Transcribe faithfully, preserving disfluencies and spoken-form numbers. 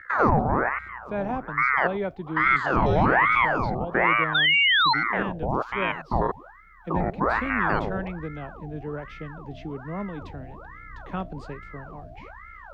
If that happens, all you have to do is pull the truss all the way down to the end of the threads, and then continue turning the nut in the direction that you would normally turn it to compensate for an arch.